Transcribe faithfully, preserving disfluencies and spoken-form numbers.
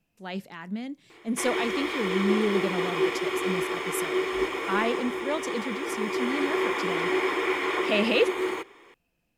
life admin. And so I think you're really going to love the tips in this episode. I am thrilled to introduce you to Mia Murford today. Hey, hey.